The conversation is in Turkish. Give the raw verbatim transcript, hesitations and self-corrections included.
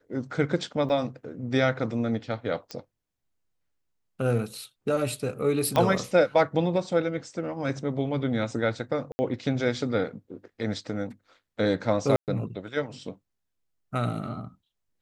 kırka çıkmadan diğer kadınla nikah yaptı. Evet. Ya işte öylesi de Ama var. işte bak bunu da söylemek istemiyorum ama etme bulma dünyası gerçekten o ikinci eşi de eniştenin e, kanserden Öyle. öldü biliyor musun? Ha.